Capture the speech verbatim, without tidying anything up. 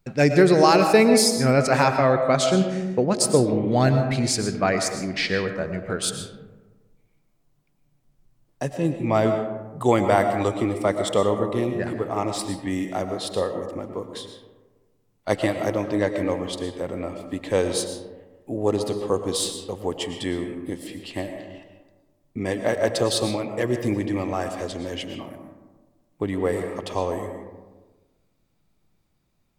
Like, there's a lot of things, you know, that's a half hour question, but what's the one piece of advice that you would share with that new person? I think my going back and looking if I could start over again, yeah. it would honestly be, I would start with my books. I can't, I don't think I can overstate that enough, because what is the purpose of what you do if you can't, me- I, I tell someone, everything we do in life has a measurement on it. What do you weigh? How tall are you?